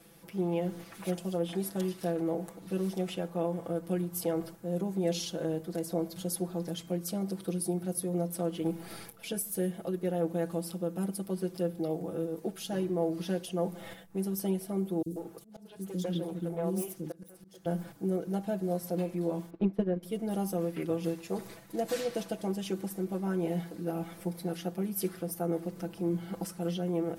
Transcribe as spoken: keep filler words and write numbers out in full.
Opinię wręcz można powiedzieć nieskazitelną. Wyróżniał się jako policjant. Również tutaj sąd przesłuchał też policjantów, którzy z nim pracują na co dzień. Wszyscy odbierają go jako osobę bardzo pozytywną, uprzejmą, grzeczną. Więc w ocenie sądu zdarzenie, które miało miejsce, no, na pewno stanowiło incydent jednorazowy w jego życiu. Na pewno też toczące się postępowanie dla funkcjonariusza policji, który stanął pod takim oskarżeniem,